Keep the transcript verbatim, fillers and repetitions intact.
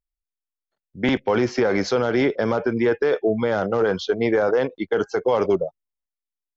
Bi polizia gizonari ematen diete umea noren senidea den ikertzeko ardura.